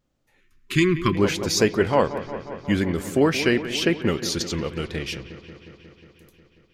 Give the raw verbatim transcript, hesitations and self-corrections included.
King published the Sacred Harp, using the four-shape shape note system of notation.